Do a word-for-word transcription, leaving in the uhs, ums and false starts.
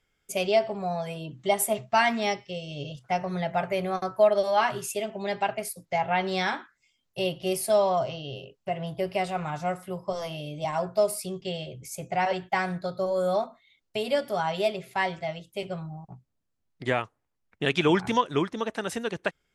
sería como de Plaza España, que está como en la parte de Nueva Córdoba, hicieron como una parte subterránea, eh, que eso eh, permitió que haya mayor flujo de, de autos sin que se trabe tanto todo, pero todavía le falta, ¿viste? Como... Ya. Y aquí lo último, lo último que están haciendo es que está